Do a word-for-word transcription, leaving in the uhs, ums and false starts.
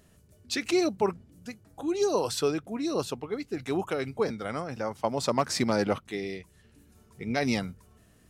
Chequeo por de curioso, de curioso, porque viste, el que busca encuentra, ¿no? Es la famosa máxima de los que engañan.